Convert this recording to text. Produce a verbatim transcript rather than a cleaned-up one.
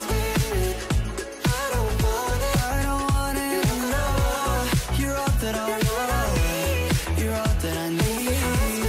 You're all that I want, you're all that I need.